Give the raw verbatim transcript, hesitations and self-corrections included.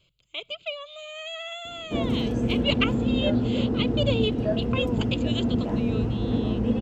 I think Fiona and we ask him I feel that he he finds excuses to talk to you only